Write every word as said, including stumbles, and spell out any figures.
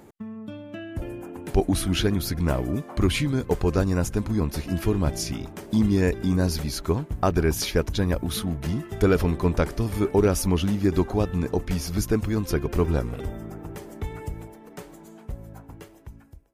Po usłyszeniu sygnału prosimy o podanie następujących informacji: imię i nazwisko, adres świadczenia usługi, telefon kontaktowy oraz możliwie dokładny opis występującego problemu.